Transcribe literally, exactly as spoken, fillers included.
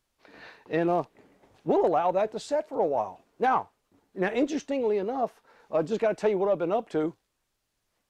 And uh, we'll allow that to set for a while. Now, now interestingly enough, I uh, just got to tell you what I've been up to.